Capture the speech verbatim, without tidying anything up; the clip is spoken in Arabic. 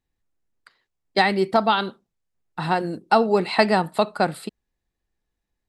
يعني طبعًا هن أول حاجة هنفكّر في